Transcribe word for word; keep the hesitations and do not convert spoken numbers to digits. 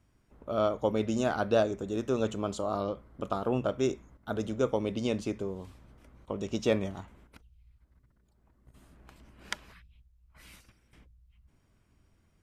uh, komedinya ada gitu. Jadi tuh nggak cuma soal bertarung tapi ada juga komedinya di situ. Kalau Jackie Chan ya.